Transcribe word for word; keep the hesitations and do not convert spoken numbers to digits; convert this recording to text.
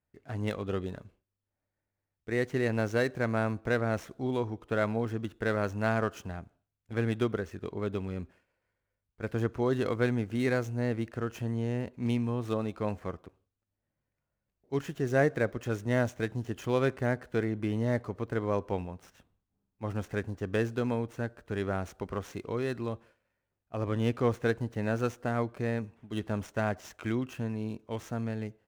a nie odrobina. Priatelia, na zajtra mám pre vás úlohu, ktorá môže byť pre vás náročná. Veľmi dobre si to uvedomujem, pretože pôjde o veľmi výrazné vykročenie mimo zóny komfortu. Určite zajtra počas dňa stretnete človeka, ktorý by nejako potreboval pomôcť. Možno stretnete bezdomovca, ktorý vás poprosí o jedlo, alebo niekoho stretnete na zastávke, bude tam stáť skľúčený, osamelý,